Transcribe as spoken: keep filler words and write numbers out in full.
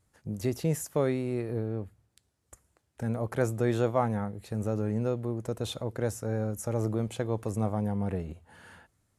Dzieciństwo i ten okres dojrzewania księdza Dolindo był to też okres coraz głębszego poznawania Maryi.